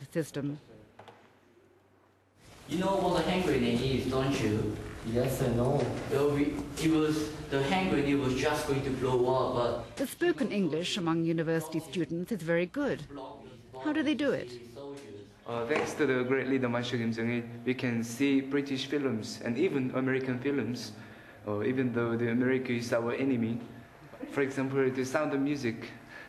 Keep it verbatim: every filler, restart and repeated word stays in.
system. You know what a hand grenade is, don't you? Yes, I know. It was, the hand grenade was just going to blow up, but... The spoken English among university students is very good. How do they do it? Uh, thanks to the great leader Marshal Kim Jong-il, we can see British films and even American films, uh, even though the America is our enemy. For example, the sound of music.